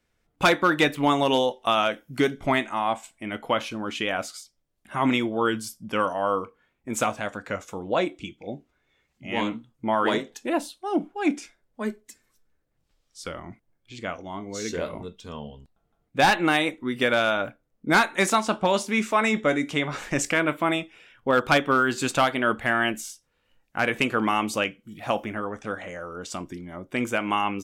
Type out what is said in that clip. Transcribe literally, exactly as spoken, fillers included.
Piper gets one little uh, good point off in a question where she asks how many words there are in South Africa for white people. And one. Mari, white. Yes. Oh, white. White. So she's got a long way to Set go. Set the tone. That night we get a not. It's not supposed to be funny, but it came. It's kind of funny where Piper is just talking to her parents. I think her mom's like helping her with her hair or something. You know, things that moms